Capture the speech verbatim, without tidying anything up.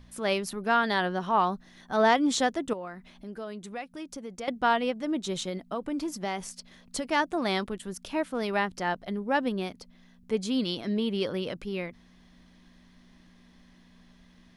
slaves were gone out of the hall, Aladdin shut the door, and going directly to the dead body of the magician, opened his vest, took out the lamp which was carefully wrapped up, and rubbing it, the genie immediately appeared.